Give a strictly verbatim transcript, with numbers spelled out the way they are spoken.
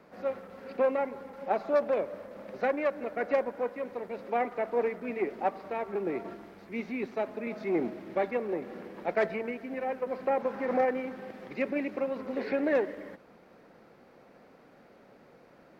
Что нам особо заметно хотя бы по тем торжествам, которые были обставлены в связи с открытием военной академии Генерального штаба в Германии, где были провозглашены